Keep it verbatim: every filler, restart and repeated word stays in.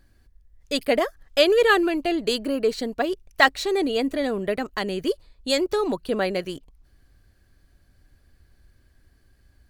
ఇక్కడ environmental degradation పై తక్షణ నియంత్రణ ఉండటం అనేది ఎంతో ముఖ్యమైనది.